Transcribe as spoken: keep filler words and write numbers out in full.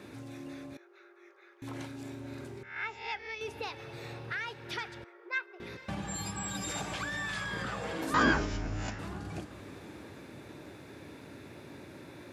I have used them. I touch nothing. Ah!